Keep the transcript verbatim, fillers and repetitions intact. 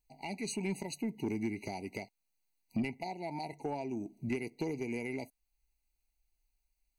anche sulle infrastrutture di ricarica. Ne parla Marco Alù, direttore delle relazioni